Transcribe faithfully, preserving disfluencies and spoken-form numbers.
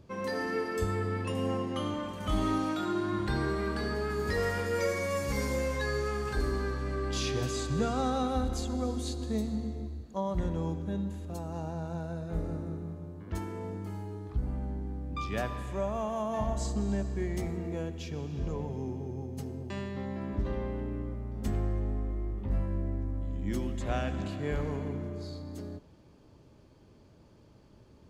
Chestnuts roasting on an open fire, Jack Frost nipping at your nose, Yuletide carols